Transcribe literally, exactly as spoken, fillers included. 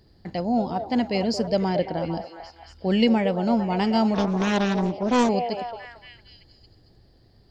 காட்டவும் அத்தனை பேரும் சித்தமா இருக்கிறாங்க. கொல்லிமழவனும் வணங்காமுடி முனிவரானும் கூட ஒத்துக்கிட்டு